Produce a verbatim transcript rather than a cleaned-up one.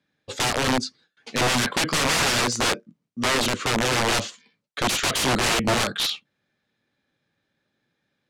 fat ones, and I quickly realized that those are for really rough construction grade marks.